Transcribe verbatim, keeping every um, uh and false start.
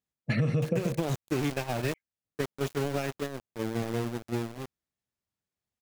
Mantığıyla, hani, tek başıma varken yapıyorum, yani, öyle diyebilirim.